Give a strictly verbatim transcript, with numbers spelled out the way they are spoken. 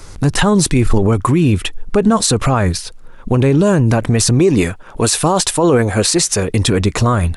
The townspeople were grieved but not surprised when they learned that Miss Amelia was fast following her sister into a decline.